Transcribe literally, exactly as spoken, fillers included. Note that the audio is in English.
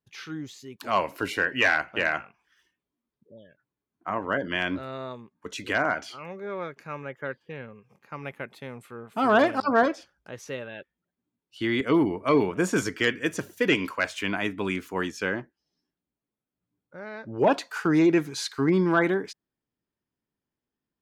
true sequel. Oh, for sure. Yeah, yeah. Um, yeah. All right, man. Um, what you got? I'm gonna go with a comedy cartoon. Comedy cartoon for. for all right, all right. I say that. Here you. Oh, oh, this is a good. It's a fitting question, I believe, for you, sir. Uh, what creative screenwriter